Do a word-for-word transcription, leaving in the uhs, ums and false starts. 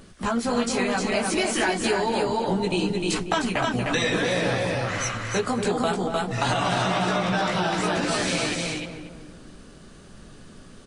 방송을 제외하고 에스비에스 라디오 오늘이 첫방이라고. 네. 네. 웰컴 투 오방.